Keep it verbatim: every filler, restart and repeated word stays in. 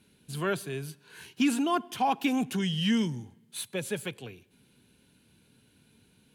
verses, he's not talking to you specifically.